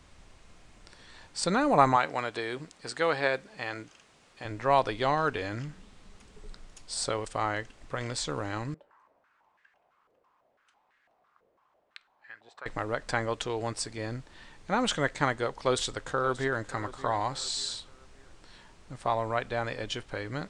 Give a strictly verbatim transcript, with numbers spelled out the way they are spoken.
So now what I might want to do is go ahead and and draw the yard in. So if I bring this around and just take my rectangle tool once again, and I'm just going to kind of go up close to the curb here and come across and follow right down the edge of pavement.